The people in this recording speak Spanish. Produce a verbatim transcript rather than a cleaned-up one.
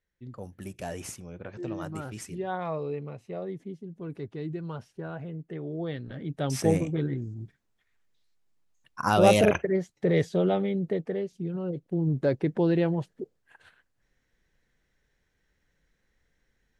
Complicadísimo, yo creo que esto es lo más difícil. Demasiado, demasiado difícil porque aquí hay demasiada gente buena y tampoco Sí, que elegir. a Cuatro, ver, tres, tres, solamente tres y uno de punta. ¿Qué podríamos?